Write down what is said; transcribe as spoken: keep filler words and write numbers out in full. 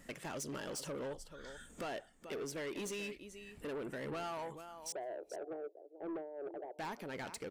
like a thousand miles total, but it was very easy and it went very well. So, and then I got back and I got to go